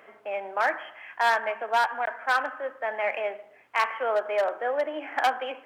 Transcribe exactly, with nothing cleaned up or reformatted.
in March. Um, there's a lot more promises than there is actual availability of these